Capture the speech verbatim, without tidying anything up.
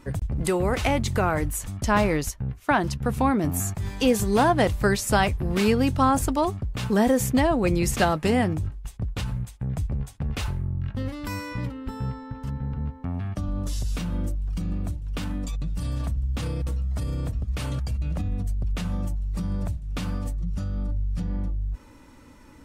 door edge guards, tires, front performance. Is love at first sight really possible? Let us know when you stop in.